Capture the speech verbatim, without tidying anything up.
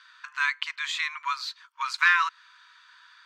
The Kiddushin was, was valid.